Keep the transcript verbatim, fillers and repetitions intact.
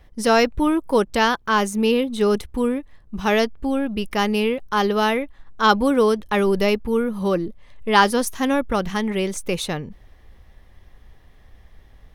Jaipur, quota, Ajmer, Jodhpur, Bharatpur, Bikaner, Alwar, Abu road আৰু উদয়পুৰ হ'ল ৰাজস্থানৰ প্ৰধান ৰে'ল ষ্টেচন।